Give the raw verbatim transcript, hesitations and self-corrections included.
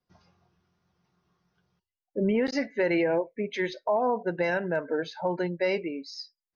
The music video features all of the band members holding babies.